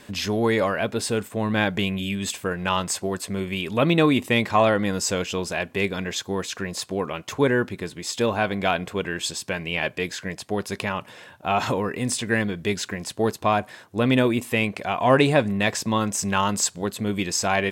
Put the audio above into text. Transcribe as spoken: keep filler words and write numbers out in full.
enjoy our episode format being used for a non-sports movie. Let me know what you think. Holler at me on the socials at big underscore screen sport on Twitter, because we still haven't gotten Twitter to suspend the at big screen sports account, uh, or Instagram at big screen sports pod. Let me know what you think. I uh, already have next month's non-sports movie decided.